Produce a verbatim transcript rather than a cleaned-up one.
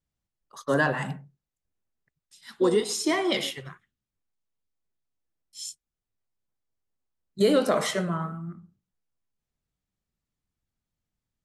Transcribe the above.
合得来。我觉得西安也是吧，也有早市吗？